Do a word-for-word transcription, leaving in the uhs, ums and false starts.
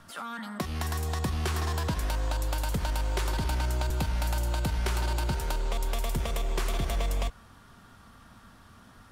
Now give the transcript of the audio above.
Drowning.